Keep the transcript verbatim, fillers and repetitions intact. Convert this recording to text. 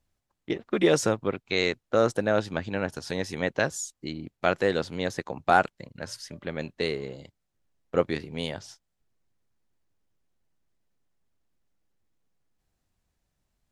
Y es curioso porque todos tenemos, imagino, nuestros sueños y metas y parte de los míos se comparten, no es simplemente propios y míos.